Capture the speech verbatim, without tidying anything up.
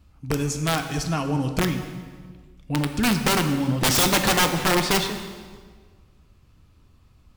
But it's not. It's not one oh three. one oh three is better than one oh three. Did something come out before recession?